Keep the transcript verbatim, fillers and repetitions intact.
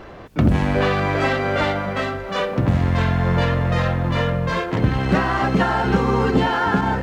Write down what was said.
Catalunya,